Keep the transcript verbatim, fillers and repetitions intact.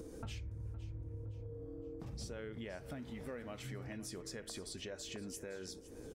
So yeah, thank you very much for your hints, your tips, your suggestions. There's